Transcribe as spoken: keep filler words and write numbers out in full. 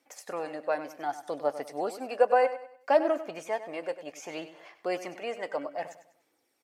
встроенную память на сто двадцать восемь гигабайт, камеру в пятьдесят мегапикселей. По этим признакам эр эф